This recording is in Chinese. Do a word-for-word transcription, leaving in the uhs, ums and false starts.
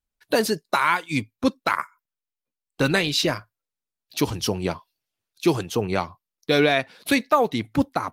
但是打与不打的那一下就很重要，就很重要，对不对？所以到底不打